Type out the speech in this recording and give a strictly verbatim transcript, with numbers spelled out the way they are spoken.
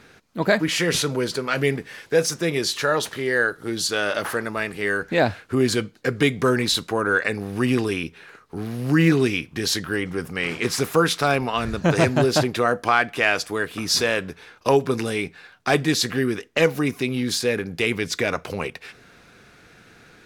Okay. We share some wisdom. I mean, that's the thing is Charles Pierre, who's uh, a friend of mine here, yeah. who is a, a big Bernie supporter and really, really disagreed with me. It's the first time on the, him listening to our podcast where he said openly, I disagree with everything you said and David's got a point.